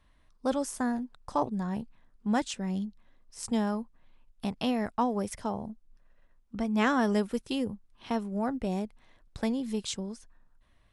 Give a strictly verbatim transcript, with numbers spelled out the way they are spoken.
Little sun, cold night, much rain, snow, and air always cold. But now I live with you, have warm bed, plenty victuals,